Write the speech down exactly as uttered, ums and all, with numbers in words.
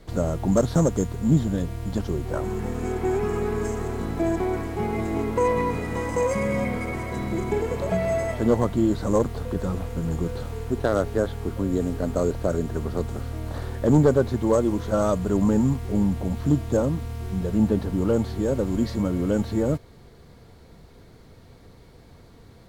de conversa amb aquest missioner jesuïta. Señor Joaquín Salort, ¿qué tal? Benvingut. Muchas gracias, pues muy bien, encantado de estar entre vosotros. Hem intentat situar, dibuixar breument un conflicte de vint anys de violència, de duríssima violència,